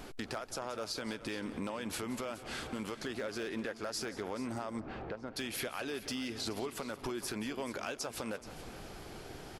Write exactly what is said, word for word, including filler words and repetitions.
Die Tatsache, dass wir mit dem neuen Fünfer nun wirklich also in der Klasse gewonnen haben, das ist natürlich für alle, die sowohl von der Positionierung als auch von der